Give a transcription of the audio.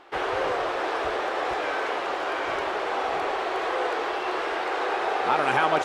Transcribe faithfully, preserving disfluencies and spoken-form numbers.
I don't know how much